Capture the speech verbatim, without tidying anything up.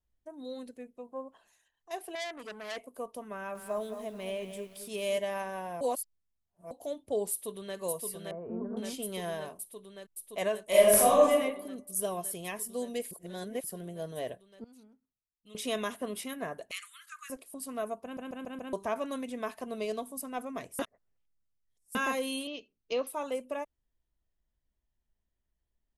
Era muito pipoco. Aí eu falei, "Ah, amiga, na época eu tomava um remédio que era o composto do negócio, né? Ele não tinha. Era, era só genéricozão, assim, ácido mefenamic, se eu não me engano, era. Uhum. Não tinha marca, não tinha nada. Era a única coisa que funcionava pra. pra, pra, pra botava nome de marca no meio, não funcionava mais. Aí eu falei pra